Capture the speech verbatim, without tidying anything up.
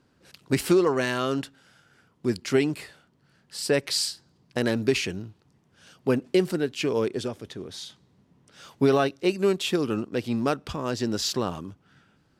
We fool around with drink, sex, and ambition when infinite joy is offered to us. We're like ignorant children making mud pies in the slum